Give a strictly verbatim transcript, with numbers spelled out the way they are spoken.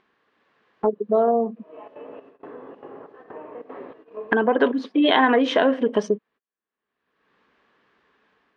الله. أنا برضه بُصّي، أنا ما ليش أوي في الفساتين.